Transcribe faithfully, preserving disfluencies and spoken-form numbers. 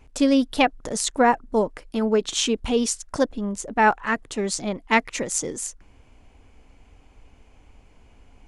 Tilly kept a scrapbook in which she pasted clippings about actors and actresses.